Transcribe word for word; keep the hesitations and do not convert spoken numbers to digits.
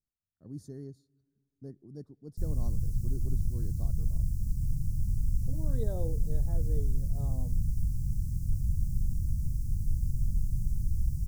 Are we serious? Nick, Nick, what's going on with this? What is, what is Florio talking about? Florio has a um,